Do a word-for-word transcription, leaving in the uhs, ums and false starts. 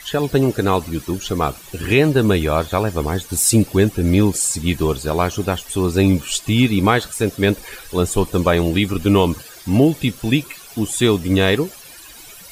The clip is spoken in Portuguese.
Ela tem um canal de YouTube chamado Renda Maior, já leva mais de cinquenta mil seguidores. Ela ajuda as pessoas a investir e mais recentemente lançou também um livro de nome Multiplique o Seu Dinheiro.